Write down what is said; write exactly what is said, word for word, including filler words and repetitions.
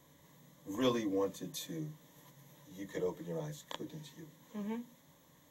really wanted to, you could open your eyes, couldn't you? Mm-hmm.